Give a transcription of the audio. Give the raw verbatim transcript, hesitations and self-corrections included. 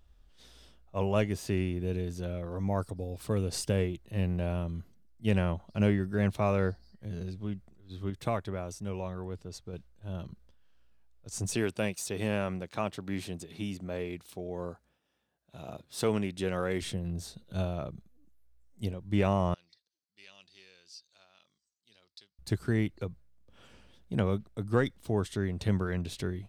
a legacy that is uh, remarkable for the state. And, um, you know, I know your grandfather, as, we, as we've talked about, is no longer with us, but um, a sincere thanks to him, the contributions that he's made for uh, so many generations, uh, you know, beyond beyond his, um, you know, to, to create a, you know, a, a great forestry and timber industry